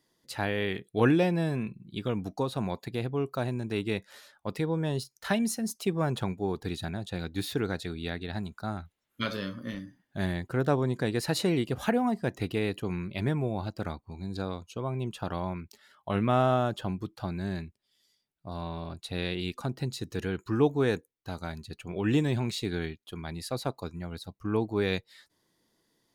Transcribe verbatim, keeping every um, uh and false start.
잘 원래는 이걸 묶어서 뭐 어떻게 해 볼까 했는데 이게 어떻게 보면 시 타임 센시티브한 정보들이잖아요. 저희가 뉴스를 가지고 이야기를 하니까. 맞아요. 예. 예. 그러다 보니까 이게 사실 이게 활용하기가 되게 좀 애매모호하더라고. 그래서 쪼박님처럼 얼마 전부터는 어 제 이 콘텐츠들을 블로그에다가 인제 좀 올리는 형식을 좀 많이 썼었거든요. 그래서 블로그에